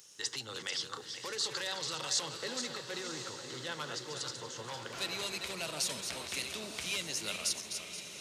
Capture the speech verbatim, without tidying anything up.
Destino de México. Por eso creamos La Razón, el único periódico que llama las cosas por su nombre. Periódico La Razón, porque tú tienes la razón.